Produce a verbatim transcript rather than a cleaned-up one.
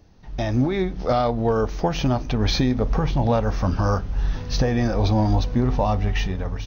And we uh, were fortunate enough to receive a personal letter from her stating that it was one of the most beautiful objects she had ever seen.